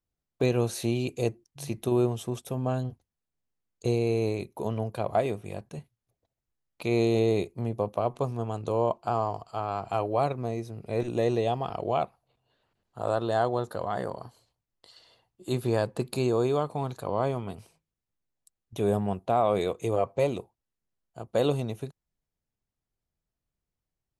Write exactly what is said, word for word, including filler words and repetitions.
Pero sí, eh, sí tuve un susto, man, eh, con un caballo, fíjate. Que mi papá pues me mandó a, a, a aguar, me dicen, él, él le llama aguar, a darle agua al caballo, va. Y fíjate que yo iba con el caballo, men. Yo iba montado, yo iba a pelo. A pelo significa